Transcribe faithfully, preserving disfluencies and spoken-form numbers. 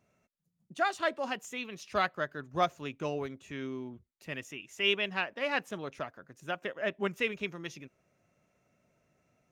Josh Heupel had Saban's track record roughly going to Tennessee. Saban had they had similar track records. Is that fair? When Saban came from Michigan.